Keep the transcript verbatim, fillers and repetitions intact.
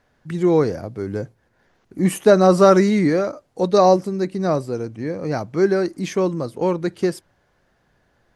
Biri o ya böyle. Üstten azar yiyor. O da altındakini azar ediyor. Ya böyle iş olmaz. Orada kes.